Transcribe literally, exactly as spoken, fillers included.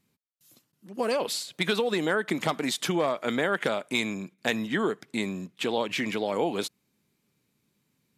what else? Because all the American companies tour America in and Europe in July, June, July, August.